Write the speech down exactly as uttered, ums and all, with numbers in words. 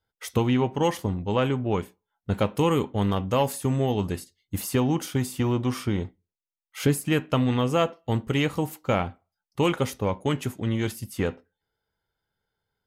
что в его прошлом была любовь, на которую он отдал всю молодость и все лучшие силы души. Шесть лет тому назад он приехал в К, только что окончив университет.